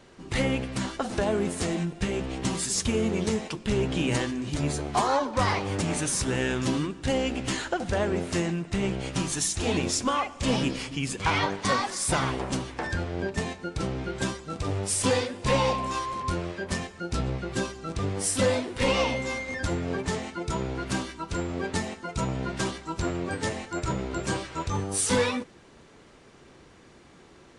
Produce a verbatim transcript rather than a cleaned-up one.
Pig, a very thin pig. He's a skinny little piggy and he's alright. He's a slim pig, a very thin pig. He's a skinny, smart piggy. He's out of sight. Slim pig, slim pig. Slim